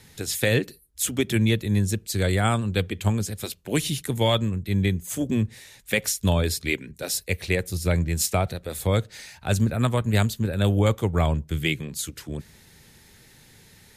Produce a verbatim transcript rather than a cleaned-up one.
das Feld, zubetoniert in den siebziger Jahren und der Beton ist etwas brüchig geworden und in den Fugen wächst neues Leben. Das erklärt sozusagen den Start-up-Erfolg. Also mit anderen Worten, wir haben es mit einer Workaround-Bewegung zu tun.